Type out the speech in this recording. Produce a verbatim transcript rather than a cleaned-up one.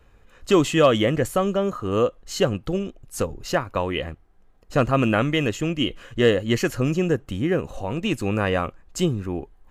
就需要沿着桑干河向东走下高原，像他们南边的兄弟也也是曾经的敌人黄帝族那样进入